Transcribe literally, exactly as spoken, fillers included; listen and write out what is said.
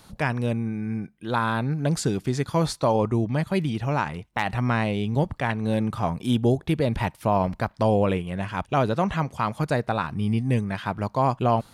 การเงินร้านหนังสือ Physical Store ดูไม่ค่อยดีเท่าไหร่แต่ทำไมงบการเงินของ e-book ที่เป็นแพลตฟอร์มกับโตอะไรอย่างเงี้ยนะครับเราจะต้องทำความเข้าใจตลาดนี้นิดนึงนะครับแล้วก็ลอง